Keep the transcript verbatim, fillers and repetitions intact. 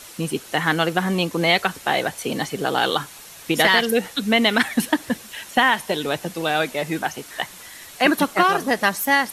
niin sitten hän oli vähän niin kuin ne ekat päivät siinä sillä lailla pidätellyt, Sääst- menemään, säästellyt, että tulee oikein hyvä sitten. Ei, mutta se on karseeta, jos